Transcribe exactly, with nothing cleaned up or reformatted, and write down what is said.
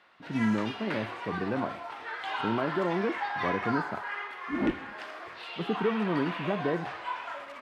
que não conhece sobre Lemoi. Sem mais delongas, bora começar. Você provavelmente já deve